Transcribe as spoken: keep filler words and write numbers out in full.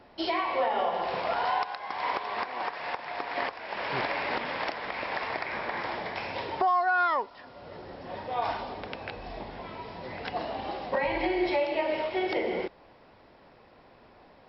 Chatwell. Far out. Brandon Jacob Stinton.